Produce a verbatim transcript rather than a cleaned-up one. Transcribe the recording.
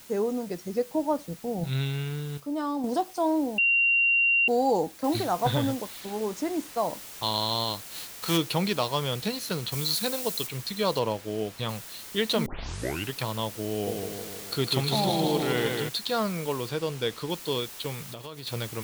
배우는 게 되게 커가지고 음. 그냥 무작정 경기 나가보는 것도 재밌어. 아, 그 경기 나가면 테니스는 점수 세는 것도 좀 특이하더라고. 그냥 일 점 뭐 이렇게 안 하고 그 점수를 좀 특이한 걸로 세던데 그것도 좀 나가기 전에 그럼